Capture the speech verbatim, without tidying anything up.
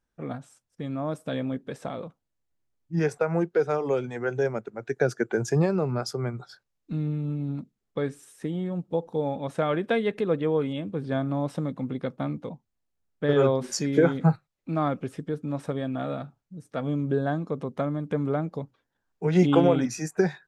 Las- Si no, estaría muy pesado. Y está muy pesado lo del nivel de matemáticas que te enseñan, o más o menos. Mm, pues sí, un poco. O sea, ahorita ya que lo llevo bien, pues ya no se me complica tanto. Pero al Pero principio, sí, no, al principio no sabía nada. Estaba en blanco, totalmente en blanco. oye, ¿y cómo le Y hiciste?